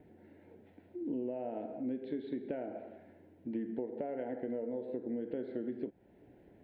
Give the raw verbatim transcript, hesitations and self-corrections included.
la necessità di portare anche nella nostra comunità il servizio